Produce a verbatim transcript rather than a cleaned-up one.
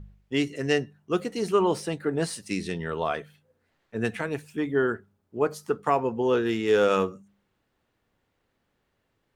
And then look at these little synchronicities in your life, and then try to figure what's the probability of